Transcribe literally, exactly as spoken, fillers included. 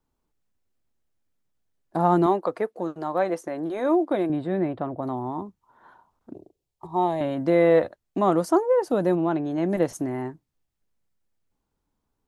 ああ、なんか結構長いですね。ニューヨークににじゅうねんいたのかな。はい。で、まあ、ロサンゼルスはでもまだにねんめですね。